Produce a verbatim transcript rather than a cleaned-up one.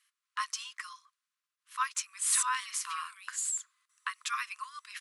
and Eagle, fighting with tireless fury and driving all before